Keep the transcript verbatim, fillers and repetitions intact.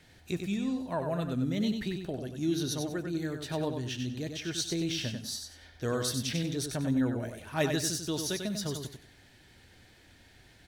If you are one of the many people that uses over-the-air television to get your stations, there are some changes coming your way. Hi, this is Bill Sickens, host of